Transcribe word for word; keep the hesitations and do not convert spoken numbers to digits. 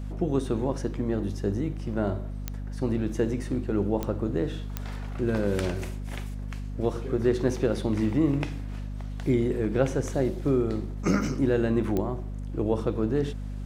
pour recevoir cette lumière du tzaddik qui va, parce qu'on dit le tzaddik, celui qui a le Ruach HaKodesh, le Ruach HaKodesh, l'inspiration divine, et grâce à ça il peut, il a la névoie, le Ruach HaKodesh.